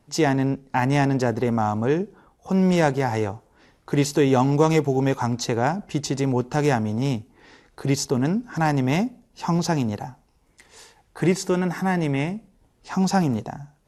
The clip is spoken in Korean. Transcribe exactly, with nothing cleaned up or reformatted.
믿지 아니하는 자들의 마음을 혼미하게 하여 그리스도의 영광의 복음의 광채가 비치지 못하게 함이니 그리스도는 하나님의 형상이니라. 그리스도는 하나님의 형상입니다.